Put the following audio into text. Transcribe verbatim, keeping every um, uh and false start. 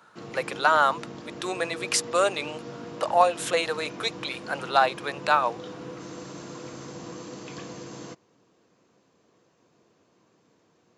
Like a lamp with too many wicks burning, the oil flared away quickly and the light went out.